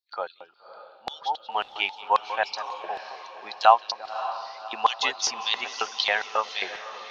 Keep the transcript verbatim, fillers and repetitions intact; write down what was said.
Currently, most women give birth at home without emergency medical care available.